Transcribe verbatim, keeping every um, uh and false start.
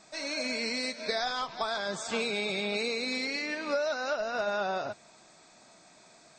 حسيبا